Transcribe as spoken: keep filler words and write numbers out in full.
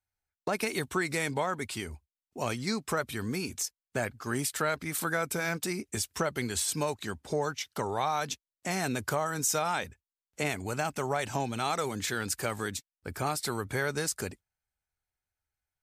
Like at your pregame barbecue. While you prep your meats, that grease trap you forgot to empty is prepping to smoke your porch, garage, and the car inside. And without the right home and auto insurance coverage, the cost to repair this could